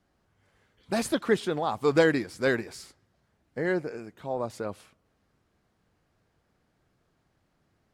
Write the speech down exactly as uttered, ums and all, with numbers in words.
That's the Christian life. Oh, there it is. There it is. Ere the, call thyself